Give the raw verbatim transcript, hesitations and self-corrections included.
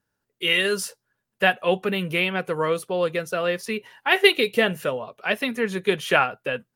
is that opening game at the Rose Bowl against L A F C, I think it can fill up. I think there's a good shot that